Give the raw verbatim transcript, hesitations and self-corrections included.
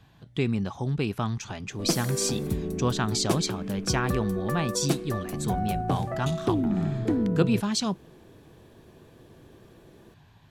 对面的烘焙坊传出香气，桌上小巧的家用磨麦机用来做面包刚好。隔壁发酵